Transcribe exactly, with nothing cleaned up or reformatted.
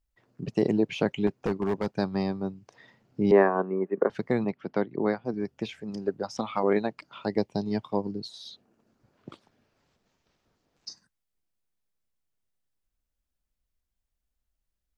بتقلب شكل التجربة تمامًا، يعني تبقى فاكر إنك في طريق واحد وتكتشف إن اللي بيحصل حوالينك حاجة تانية خالص.